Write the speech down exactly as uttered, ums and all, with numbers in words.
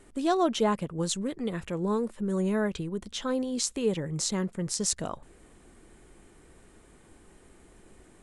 The Yellow Jacket was written after long familiarity with the Chinese theater in San Francisco.